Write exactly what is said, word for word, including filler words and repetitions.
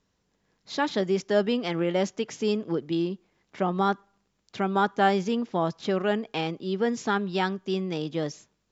such a disturbing and realistic scene would be trauma traumatising for children and even some young teenagers